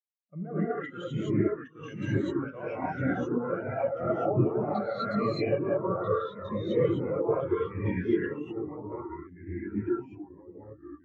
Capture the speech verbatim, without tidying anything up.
A Merry Christmas to you, and to you and all the